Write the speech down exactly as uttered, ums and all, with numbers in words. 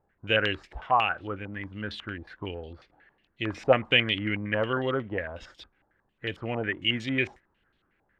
that is taught within these mystery schools is something that you never would have guessed. It's one of the easiest